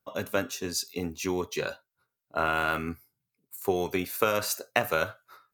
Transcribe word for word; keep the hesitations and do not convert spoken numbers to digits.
Adventures in Georgia um, for the first ever